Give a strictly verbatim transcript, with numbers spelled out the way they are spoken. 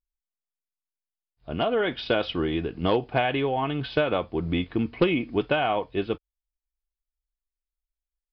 Another accessory that no patio awning setup would be complete without is a